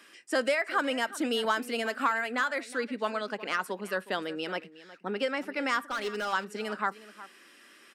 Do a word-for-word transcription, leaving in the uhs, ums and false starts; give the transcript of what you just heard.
So they're coming up to me while I'm sitting in the car. I'm like, now there's three people. I'm going to look like an asshole because they're filming me. I'm like, let me get my freaking mask on, even though I'm sitting in the car.